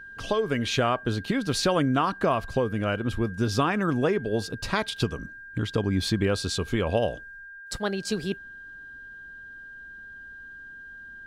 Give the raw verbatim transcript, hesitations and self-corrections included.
clothing shop is accused of selling knockoff clothing items with designer labels attached to them. Here's WCBS's Sophia Hall. twenty-two heat.